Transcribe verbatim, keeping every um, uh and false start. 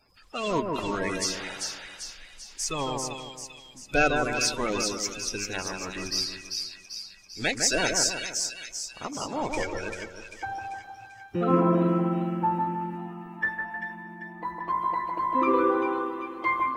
Oh, great. So, battling squirrels is considered animal abuse. Makes sense. I'm, I'm okay with it.